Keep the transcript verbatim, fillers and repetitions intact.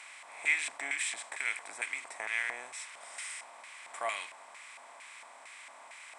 His goose is cooked. Does that mean ten areas? Probably.